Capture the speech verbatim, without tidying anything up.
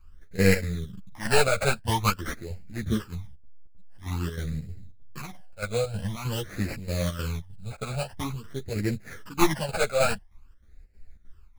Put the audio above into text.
Øhm, det er i hvert fald på, hvad det sker. Lige pludselig. Øhm, jeg gør en lang opfridsning, og øh, nu skal der have spillet en fodbold igen. Så det vi kommer til at gøre,